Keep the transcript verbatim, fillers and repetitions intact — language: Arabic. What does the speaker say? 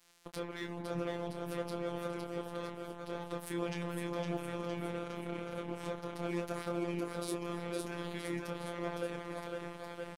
في وجه من يتحول النفس